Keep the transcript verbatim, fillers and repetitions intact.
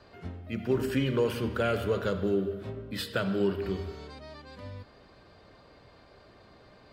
E por fim nosso caso acabou, está morto.